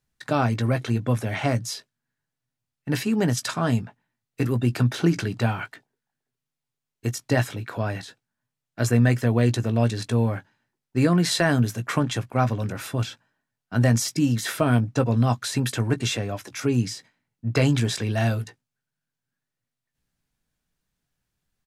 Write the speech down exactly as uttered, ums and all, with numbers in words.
sky directly above their heads. In a few minutes' time, it will be completely dark. It's deathly quiet. As they make their way to the lodge's door, the only sound is the crunch of gravel underfoot, and then Steve's firm double knock seems to ricochet off the trees, dangerously loud.